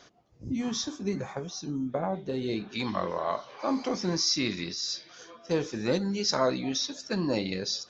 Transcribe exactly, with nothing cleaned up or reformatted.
Yusef di lḥebs mbeɛd ayagi meṛṛa, tameṭṭut n ssid-is terfed allen-is ɣer Yusef, tenna-as.